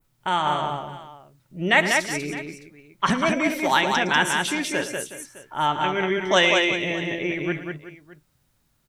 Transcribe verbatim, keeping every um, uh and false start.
Uh, next, next week, week, I'm going to be flying to Massachusetts. Um, I'm going to be playing in a